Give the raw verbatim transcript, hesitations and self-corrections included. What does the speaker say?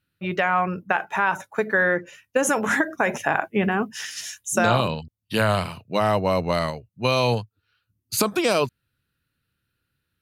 you down that path quicker. It doesn't work like that, you know? So no. Yeah. Wow, wow, wow. Well, something else